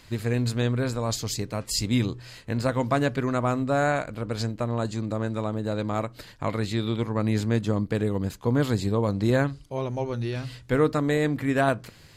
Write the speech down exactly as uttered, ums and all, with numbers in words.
diferents membres de la societat civil. Ens acompanya per una banda, representant l'Ajuntament de l'Ametlla de Mar, el regidor d'Urbanisme, Joan Pere Gómez Comes. Regidor, bon dia. Hola, molt bon dia. Però també hem cridat